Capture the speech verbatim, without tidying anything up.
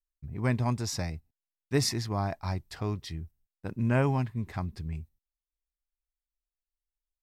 He went on to say, "This is why I told you that no one can come to me